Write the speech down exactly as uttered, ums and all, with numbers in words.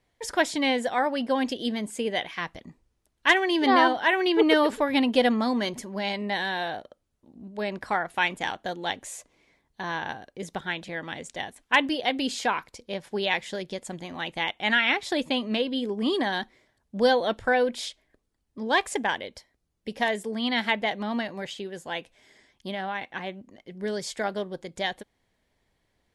First question is, are we going to even see that happen? I don't even yeah. know. I don't even know if we're going to get a moment when uh, when Kara finds out that Lex uh, is behind Jeremiah's death. I'd be I'd be shocked if we actually get something like that. And I actually think maybe Lena will approach Lex about it, because Lena had that moment where she was like, you know, I, I really struggled with the death